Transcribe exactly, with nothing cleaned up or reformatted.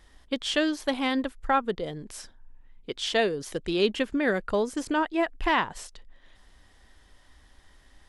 It shows the hand of Providence. It shows that the age of miracles is not yet past.